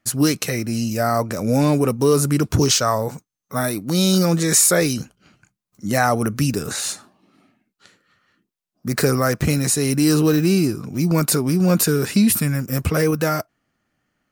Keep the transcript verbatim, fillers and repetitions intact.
It's with K D, y'all. Got one with a buzzer beater push off. Like, we ain't gonna just say y'all would have beat us. Because like Penny said, it is what it is. We went to we went to Houston and, and played without